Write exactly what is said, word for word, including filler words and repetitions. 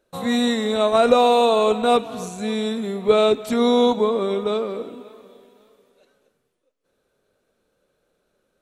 في على نفسي وأتوب إليك.